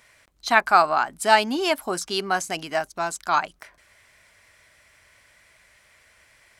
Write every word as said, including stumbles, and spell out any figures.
Չակավա, ձայնի և խոսքի մասնագիտացված կայք